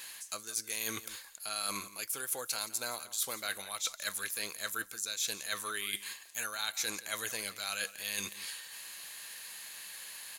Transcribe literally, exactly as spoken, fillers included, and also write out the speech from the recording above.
of this game um, like three or four times now. I just went back and watched everything, every possession, every interaction, everything about it, and